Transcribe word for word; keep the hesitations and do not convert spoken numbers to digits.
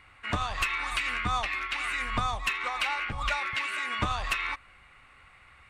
Irmão, os irmão, os irmão, joga a bunda pros irmão.